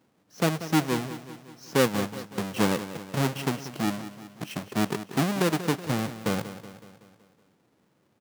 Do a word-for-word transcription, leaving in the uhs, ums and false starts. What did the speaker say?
Some civil servants enjoyed a pension scheme which included free medical care for